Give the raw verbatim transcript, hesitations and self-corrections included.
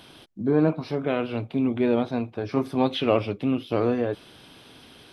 بما انك مشجع ارجنتين وكده، مثلا انت شفت ماتش الارجنتين والسعوديه؟